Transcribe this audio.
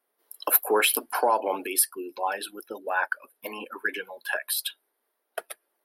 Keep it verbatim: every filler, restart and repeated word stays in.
Of course, the problem basically lies with the lack of any original text.